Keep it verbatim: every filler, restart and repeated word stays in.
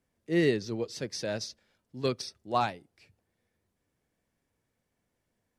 is or what success looks like.